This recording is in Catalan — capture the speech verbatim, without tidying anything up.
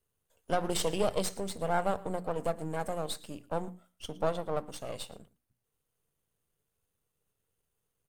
La bruixeria és considerada una qualitat innata dels qui hom suposa que la posseeixen.